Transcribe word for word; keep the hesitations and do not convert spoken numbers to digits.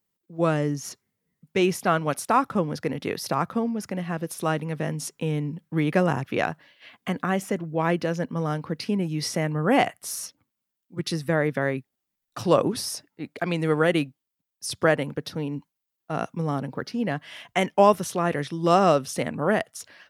was based on what Stockholm was going to do. Stockholm was going to have its sliding events in Riga, Latvia. And I said, why doesn't Milan Cortina use San Moritz, which is very, very close? I mean, they're already spreading between uh, Milan and Cortina, and all the sliders love San Moritz.